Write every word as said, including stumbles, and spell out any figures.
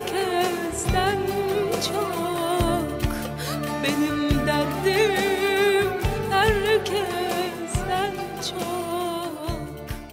Herkesten çok benim derdim, herkesten çok.